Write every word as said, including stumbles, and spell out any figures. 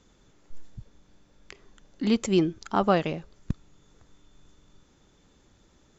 литвин авария